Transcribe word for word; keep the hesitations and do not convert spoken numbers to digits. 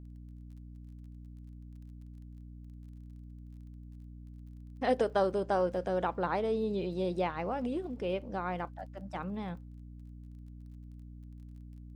Ê, từ từ, từ từ, từ từ đọc lại đi, nhiều về dài quá ghía không kịp. Rồi đọc lại chậm chậm nè.